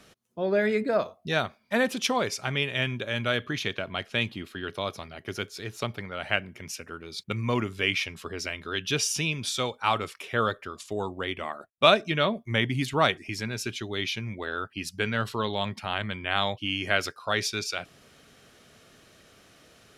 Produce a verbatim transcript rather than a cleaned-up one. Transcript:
Well, there you go. Yeah. And it's a choice. I mean, and and I appreciate that, Mike. Thank you for your thoughts on that, because it's it's something that I hadn't considered as the motivation for his anger. It just seems so out of character for Radar. But, you know, maybe he's right. He's in a situation where he's been there for a long time, and now he has a crisis at